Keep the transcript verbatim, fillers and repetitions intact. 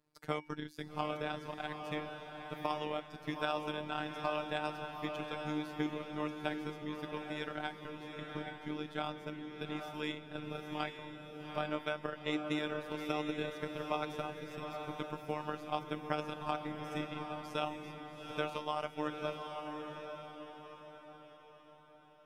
Co-producing Holodazzle Act two. The follow-up to two thousand nine's Holodazzle features a who's who of North Texas musical theater actors, including Julie Johnson, Denise Lee, and Liz Michael. By November, eight theaters will sell the disc at their box offices, with the performers often present hawking the C D themselves. But there's a lot of work left.